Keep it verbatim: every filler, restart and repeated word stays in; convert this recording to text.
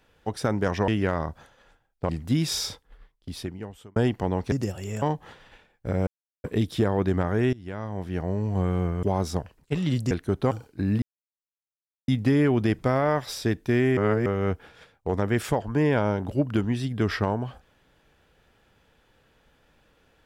Roxane Bergeron, il y a en deux mille dix, qui s'est mis en sommeil pendant quelques ans euh, et qui a redémarré il y a environ euh, trois ans. Quelle est l'idée ? Quelque temps. L'idée au départ, c'était euh, euh, on avait formé un groupe de musique de chambre